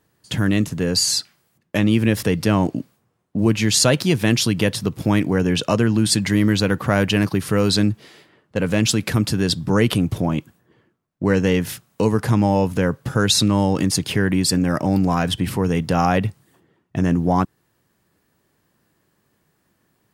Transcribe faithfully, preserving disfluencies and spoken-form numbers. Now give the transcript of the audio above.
turn into this, and even if they don't, would your psyche eventually get to the point where there's other lucid dreamers that are cryogenically frozen that eventually come to this breaking point where they've overcome all of their personal insecurities in their own lives before they died and then want